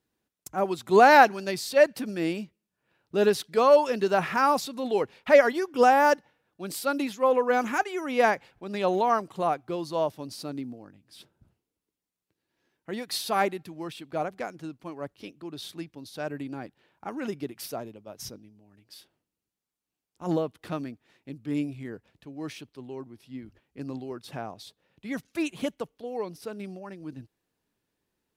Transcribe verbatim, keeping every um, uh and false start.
I was glad when they said to me, let us go into the house of the Lord. Hey, are you glad when Sundays roll around? How do you react when the alarm clock goes off on Sunday mornings? Are you excited to worship God? I've gotten to the point where I can't go to sleep on Saturday night. I really get excited about Sunday mornings. I love coming and being here to worship the Lord with you in the Lord's house. Do your feet hit the floor on Sunday morning with